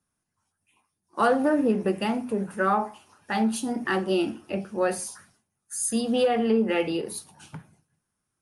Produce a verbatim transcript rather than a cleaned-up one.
Although he began to draw pension again, it was severely reduced.